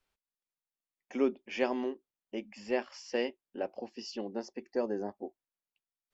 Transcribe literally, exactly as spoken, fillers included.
Claude Germont exerçait la profession d'inspecteur des impôts.